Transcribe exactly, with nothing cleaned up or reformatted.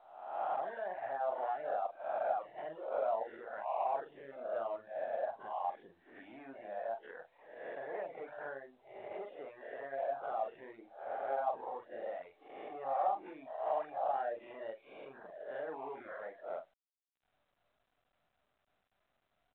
I'm going to have lined up about ten to twelve different opportunity zone investment options for you, the investor. And they're going to take turns pitching their investment opportunities throughout the course of the day. In roughly twenty-five minute increments. And there will be breaks up.